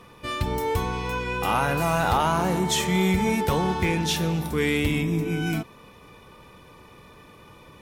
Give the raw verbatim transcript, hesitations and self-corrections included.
爱来爱去都变成回忆。